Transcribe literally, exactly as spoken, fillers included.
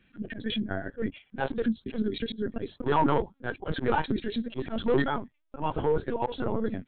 the transmission are occurring. That's the difference because of the restrictions are in place. But we all know that once we relax the restrictions, the case house will rebound. Come off the hose, it'll all set all over again.